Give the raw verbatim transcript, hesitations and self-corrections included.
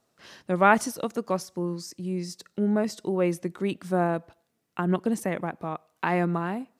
The writers of the Gospels used almost always the Greek verb, I'm not going to say it right, but aiomai,